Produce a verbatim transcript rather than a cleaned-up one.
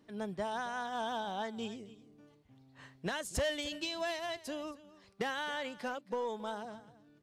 na ndani na selingi wetu ndani kaboma